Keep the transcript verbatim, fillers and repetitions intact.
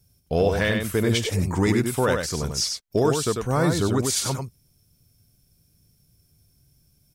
all hand-finished and graded for excellence. Or surprise her with some